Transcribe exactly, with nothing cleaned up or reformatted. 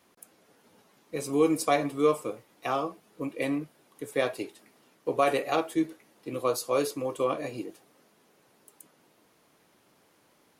Es wurden zwei Entwürfe, R und N, gefertigt, wobei der R-Typ den Rolls-Royce-Motor erhielt.